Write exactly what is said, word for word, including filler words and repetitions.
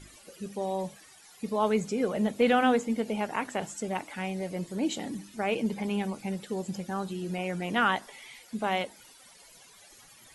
that people people always do, and that they don't always think that they have access to that kind of information, right? And depending on what kind of tools and technology you may or may not, but